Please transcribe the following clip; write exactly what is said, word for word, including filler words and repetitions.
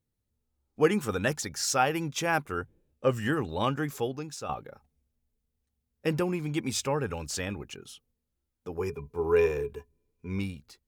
waiting for the next exciting chapter of your laundry folding saga. And don't even get me started on sandwiches. The way the bread, meat,